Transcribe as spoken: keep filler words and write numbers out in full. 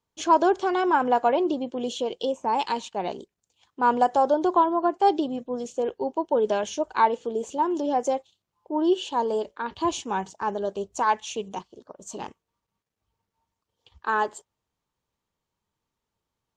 সদর থানায় মামলা করেন ডিবি পুলিশের এসআই আসগার আলী। মামলা তদন্ত কর্মকর্তা ডিবি পুলিশের উপপরিদর্শক আরিফুল ইসলাম দুই হাজার কুড়ি সালের আঠাশ মার্চ আদালতে চার্জশিট দাখিল করেছিলেন। আজ